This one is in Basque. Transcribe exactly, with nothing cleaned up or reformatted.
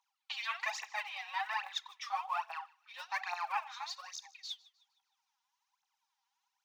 Kirol kazetarien lana arriskutsuagoa da, pilotakada bat jaso dezakezu.